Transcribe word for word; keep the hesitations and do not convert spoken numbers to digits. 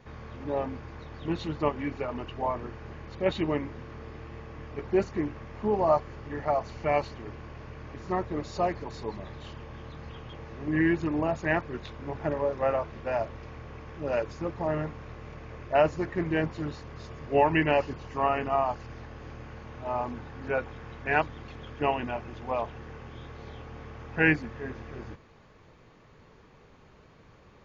um, roosters don't use that much water, especially when, if this can cool off your house faster, it's not going to cycle so much. And you're using less amperage, no matter what, right off the bat. Look at that, it's still climbing. As the condenser's warming up, it's drying off. Um, you got amp going up as well. Crazy, crazy, crazy.